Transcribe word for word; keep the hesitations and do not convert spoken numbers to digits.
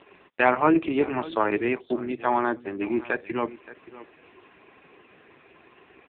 در حالی که یک مصاحبه خوب میتواند زندگی کسی را